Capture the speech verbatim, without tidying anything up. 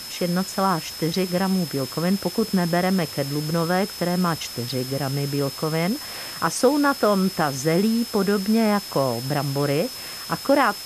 jedna celá čtyři gramu bílkovin, pokud nebereme kedlubnové, které má čtyři gramy bílkovin. A jsou na tom ta zelí podobně jako brambory, akorát